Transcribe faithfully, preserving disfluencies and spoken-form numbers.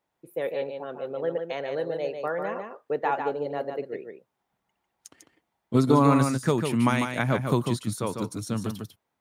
their income and eliminate, and eliminate burnout without getting another degree. What's going on? This is Coach Mike. I help coaches, consultants, and